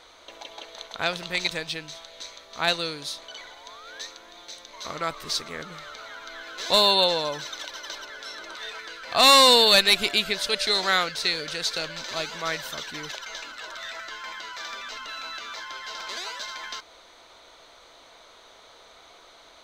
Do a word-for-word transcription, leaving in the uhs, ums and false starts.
I wasn't paying attention. I lose. Oh, not this again. Whoa, whoa, whoa. Oh, and they can, he can switch you around, too, just to, like, mindfuck you.